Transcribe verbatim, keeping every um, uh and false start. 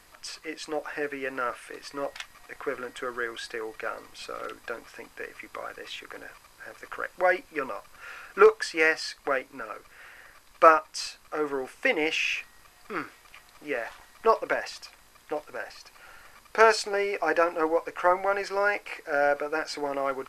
it's not heavy enough. It's not equivalent to a real steel gun, so don't think that if you buy this you're going to have the correct weight. You're not. Looks, yes. Weight, no. But overall finish, hmm, yeah, not the best. Not the best. Personally, I don't know what the chrome one is like, uh, but that's the one I would